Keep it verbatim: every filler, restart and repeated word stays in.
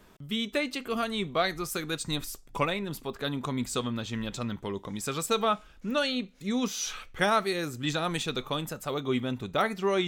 Witajcie kochani bardzo serdecznie w kolejnym spotkaniu komiksowym na ziemniaczanym polu Komisarza Seva. No i już prawie zbliżamy się do końca całego eventu Dark Droid.